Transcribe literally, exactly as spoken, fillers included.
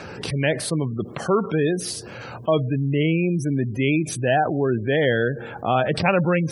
connect some of the purpose of the names and the dates that were there. Uh, it kind of brings